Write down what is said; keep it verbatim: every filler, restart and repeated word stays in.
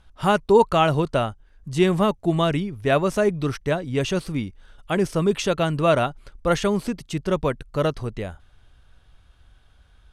हा तो काळ होता जेव्हा कुमारी व्यावसायिकदृष्ट्या यशस्वी आणि समीक्षकांद्वारा प्रशंसित चित्रपट करत होत्या.